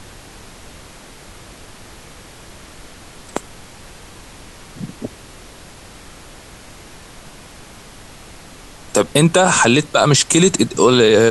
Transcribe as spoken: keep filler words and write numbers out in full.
طب انت حليت بقى مشكله